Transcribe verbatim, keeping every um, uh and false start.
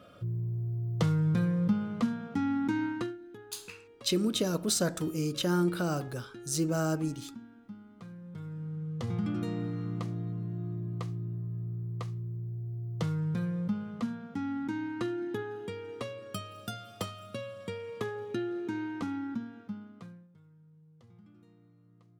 Kimu kyakusatu ekyankaaga ziba abiri.